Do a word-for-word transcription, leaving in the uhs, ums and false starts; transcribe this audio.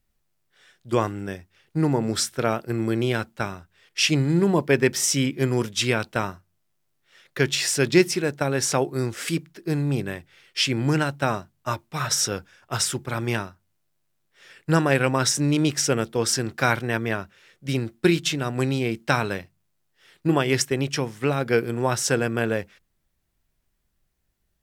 Doamne, nu mă mustra în mânia Ta și nu mă pedepsi în urgia Ta, căci săgețile Tale s-au înfipt în mine și mâna Ta apasă asupra mea. N-a mai rămas nimic sănătos în carnea mea din pricina mâniei Tale. Nu mai este nicio vlagă în oasele mele